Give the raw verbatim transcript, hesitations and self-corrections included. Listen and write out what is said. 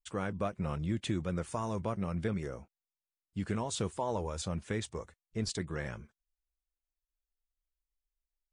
subscribe button on YouTube and the follow button on Vimeo. You can also follow us on Facebook, Instagram,